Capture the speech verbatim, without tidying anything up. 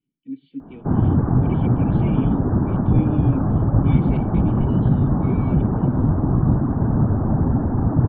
en ese sentido. Por ejemplo, no sé, yo estudio a veces evitando eh,